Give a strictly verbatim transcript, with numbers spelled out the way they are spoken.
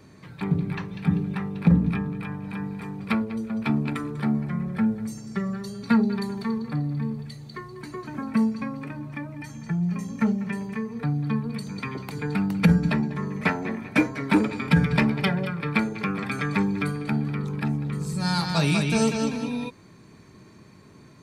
Dạ bảy tư